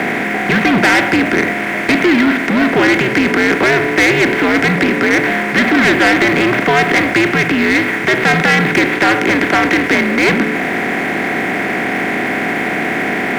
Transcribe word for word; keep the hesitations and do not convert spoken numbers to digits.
Using bad paper. If you use poor quality paper or a very absorbent paper, this will result in ink spots and paper tears that sometimes get stuck in the fountain pen nib